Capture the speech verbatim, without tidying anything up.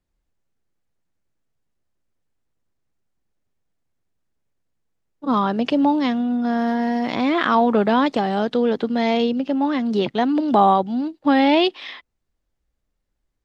Đúng rồi, mấy cái món ăn ờ, Á Âu rồi đó, trời ơi tôi là tôi mê mấy cái món ăn Việt lắm, bún bò, bún Huế.